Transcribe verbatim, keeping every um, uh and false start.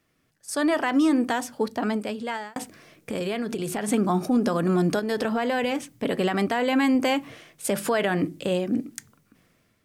Son herramientas justamente aisladas que deberían utilizarse en conjunto con un montón de otros valores, pero que lamentablemente se fueron eh,